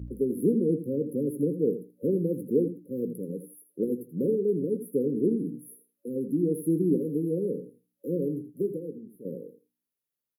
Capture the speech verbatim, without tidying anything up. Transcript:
But the Zimmer Podcast Network, home of great podcasts like Marilyn Lightstone Reads, Idea City on the Air, and The Garden Show.